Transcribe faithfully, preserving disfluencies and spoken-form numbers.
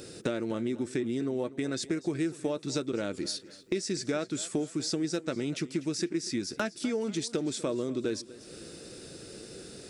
dar um amigo felino ou apenas percorrer fotos adoráveis. Esses gatos fofos são exatamente o que você precisa. Aqui onde estamos falando das